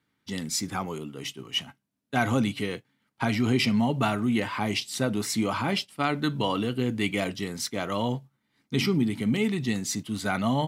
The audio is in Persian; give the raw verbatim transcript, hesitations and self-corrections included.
جنسی تمایل داشته باشن، در حالی که پژوهش ما بر روی هشتصد و سی و هشت فرد بالغ دگر جنسگرا نشون میده که میل جنسی تو زنا